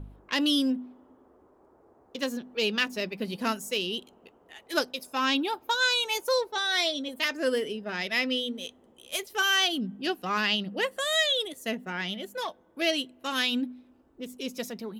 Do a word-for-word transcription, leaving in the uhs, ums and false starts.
I mean, it doesn't really matter because you can't see. Look, it's fine. You're fine. It's all fine. It's absolutely fine. I mean, it, it's fine. You're fine. We're fine. It's so fine. It's not really fine. It's, it's just until we